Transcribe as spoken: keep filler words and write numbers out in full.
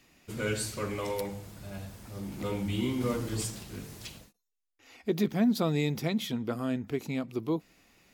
Verse for no uh, non-being, or just... Uh... It depends on the intention behind picking up the book.